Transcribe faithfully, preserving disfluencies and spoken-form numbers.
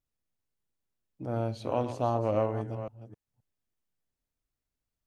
ده سؤال صعب أوي ده.